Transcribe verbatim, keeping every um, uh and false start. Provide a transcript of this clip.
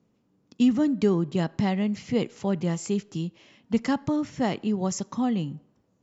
even though their parent feared for their safety the couple felt it was a calling